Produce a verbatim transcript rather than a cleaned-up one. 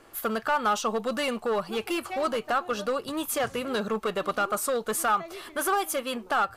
представника нашого будинку, який входить також до ініціативної групи депутата Солтиса. Називається він так